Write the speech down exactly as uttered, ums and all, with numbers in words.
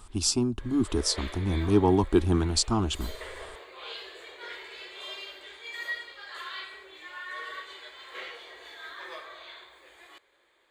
He seemed moved at something, and Mabel looked at him in astonishment.